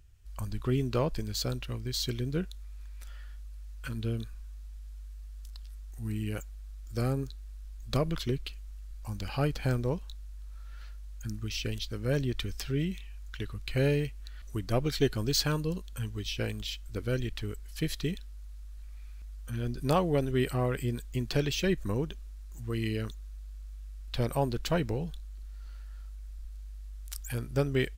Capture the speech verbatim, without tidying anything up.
on the green dot in the center of this cylinder, and um, we uh, then double click on the height handle and we change the value to three, click OK. We double click on this handle and we change the value to fifty. And now when we are in IntelliShape mode, we uh, turn on the tribal, and then we